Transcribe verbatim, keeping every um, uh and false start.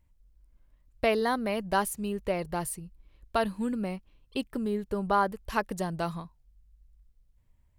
ਪਹਿਲਾਂ ਮੈਂ ਦਸ ਮੀਲ ਤੈਰਦਾ ਸੀ ਪਰ ਹੁਣ ਮੈਂ ਇੱਕ ਮੀਲ ਤੋਂ ਬਾਅਦ ਥੱਕ ਜਾਂਦਾ ਹਾਂ।